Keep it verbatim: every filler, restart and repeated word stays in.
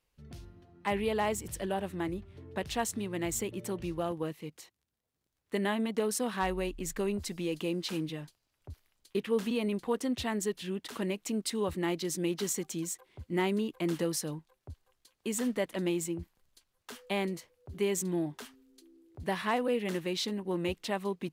I realize it's a lot of money, but trust me when I say it'll be well worth it. The Naimedoso Highway is going to be a game changer. It will be an important transit route connecting two of Niger's major cities, Niamey and Dosso. Isn't that amazing? And there's more. The highway renovation will make travel between